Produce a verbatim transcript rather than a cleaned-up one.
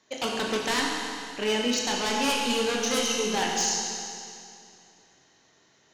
el capità realista Valle i dotze soldats.